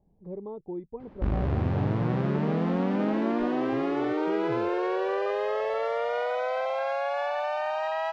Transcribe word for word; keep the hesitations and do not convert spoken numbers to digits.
ઘરમાં કોઈ પણ પ્રકારના